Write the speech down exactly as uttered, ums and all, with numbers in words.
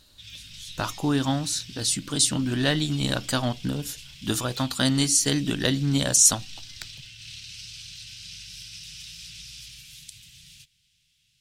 Par cohérence, la suppression de l'alinéa quarante-neuf devrait entraîner celle de l'alinéa cent.